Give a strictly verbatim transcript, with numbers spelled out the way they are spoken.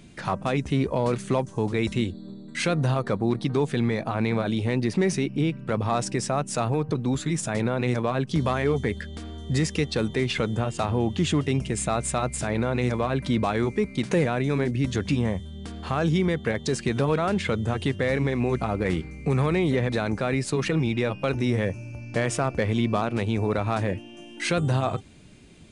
खा पाई थी और फ्लॉप हो गई थी। श्रद्धा कपूर की दो फिल्में आने वाली हैं, जिसमें से एक प्रभास के साथ साहो तो दूसरी साइना नेहवाल की बायोपिक, जिसके चलते श्रद्धा साहो की शूटिंग के साथ साथ साइना नेहवाल की बायोपिक की तैयारियों में भी जुटी हैं। हाल ही में प्रैक्टिस के दौरान श्रद्धा के पैर में मोच आ गई। उन्होंने यह जानकारी सोशल मीडिया पर दी है। ऐसा पहली बार नहीं हो रहा है। श्रद्धा